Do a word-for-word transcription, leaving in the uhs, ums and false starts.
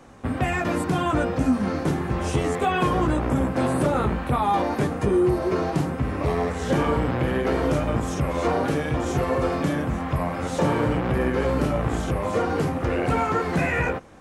Mary's gonna do, she's gonna cook us some coffee too. Show baby love, shortly, shortly.